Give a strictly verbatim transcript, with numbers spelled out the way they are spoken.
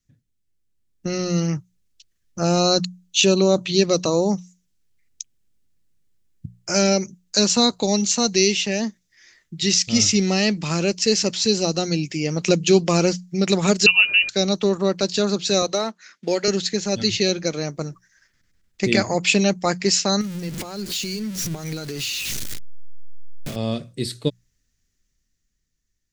हम्म। अ, चलो आप ये बताओ। अ, ऐसा कौन सा देश है जिसकी हाँ। सीमाएं भारत से सबसे ज्यादा मिलती है, मतलब जो भारत, मतलब हर जगह का ना थोड़ा टच है और सबसे ज्यादा बॉर्डर उसके साथ ही हाँ, शेयर कर रहे हैं अपन। ठीक है, ठीक। ऑप्शन है पाकिस्तान, नेपाल, चीन, बांग्लादेश। अ, इसको